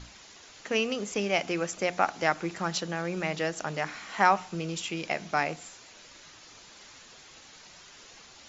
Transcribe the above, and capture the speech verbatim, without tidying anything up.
Clinics say that they will step up their precautionary measures on their health ministry advice.